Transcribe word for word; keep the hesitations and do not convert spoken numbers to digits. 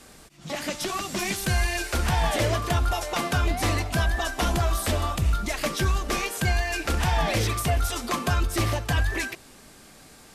Я хочу быть с ней, делать тра-па-па-пам, делить напополам все. Я хочу быть с ней, ближе к сердцу, губам, тихо так прикрыть.